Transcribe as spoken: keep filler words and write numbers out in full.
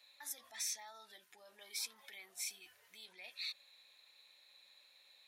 Además del pasado del pueblo es imprescindible